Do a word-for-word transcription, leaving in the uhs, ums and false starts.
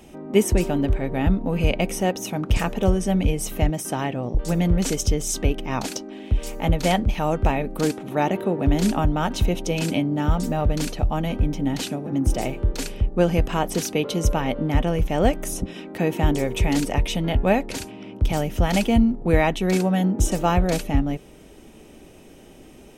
This week on the program, we'll hear excerpts from Capitalism is Femicidal, Women Resisters Speak Out, an event held by a group of radical women on March fifteenth in Naarm, Melbourne to honour International Women's Day. We'll hear parts of speeches by Natalie Felix, co-founder of Trans Action Network, Kelly Flanagan, Wiradjuri woman, survivor of family